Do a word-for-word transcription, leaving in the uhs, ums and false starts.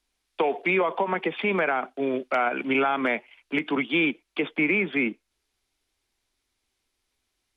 το οποίο ακόμα και σήμερα που α, μιλάμε λειτουργεί και στηρίζει